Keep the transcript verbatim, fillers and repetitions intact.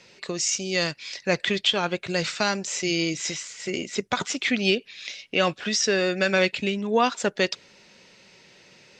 Qu'aussi, heu, la culture avec les femmes, c'est c'est c'est c'est particulier et en plus, heu, même avec les noirs, ça peut être